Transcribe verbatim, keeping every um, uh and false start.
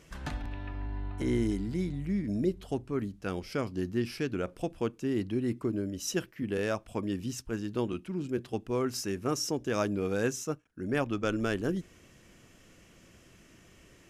Et l'élu métropolitain en charge des déchets, de la propreté et de l'économie circulaire, premier vice-président de Toulouse Métropole, c'est Vincent Terrail-Novès. Le maire de Balma est l'invité.